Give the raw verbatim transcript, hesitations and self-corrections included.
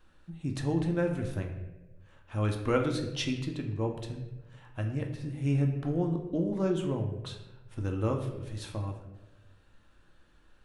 He told him everything, how his brothers had cheated and robbed him, and yet he had borne all those wrongs for the love of his father.